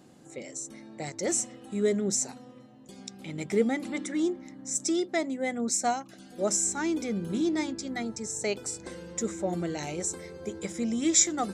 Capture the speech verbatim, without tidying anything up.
phase, that is U N U S A. An agreement between STEEP and U N U S A was signed in May nineteen ninety-six to formalize the affiliation of